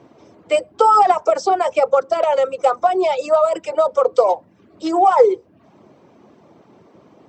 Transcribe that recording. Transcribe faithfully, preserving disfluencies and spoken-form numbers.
De todas las personas que aportaran a mi campaña, iba a ver que no aportó. Igual.